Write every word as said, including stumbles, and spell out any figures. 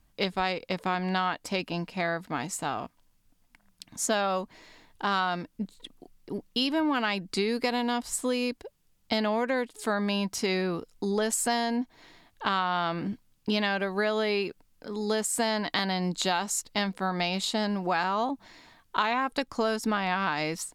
if I if I'm not taking care of myself. So um, even when I do get enough sleep, in order for me to listen, um, you know, to really listen and ingest information well, I have to close my eyes